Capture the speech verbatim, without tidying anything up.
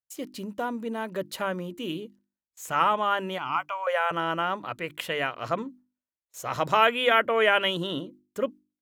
अस्य चिन्तां विना गच्छामीति सामान्यआटोयानानाम् अपेक्षया अहं सहभागिआटोयानैः तृप्तः अस्मि।